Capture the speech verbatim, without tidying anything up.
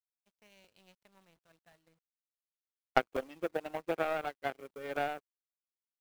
este, en este momento, alcalde? Actualmente tenemos cerrada la carretera